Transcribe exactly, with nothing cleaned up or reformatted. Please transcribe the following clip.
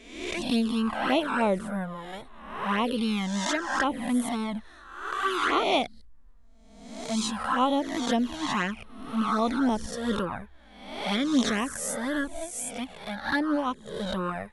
Thinking quite hard for a moment, Raggedy Ann jumped up and said, "I it!" And she caught up the jumping Jack and held him up to the door. Then Jack slid up his stick and unlocked the door.